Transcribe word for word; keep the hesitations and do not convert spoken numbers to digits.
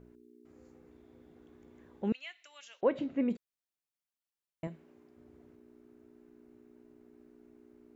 У меня тоже очень замечательное настроение.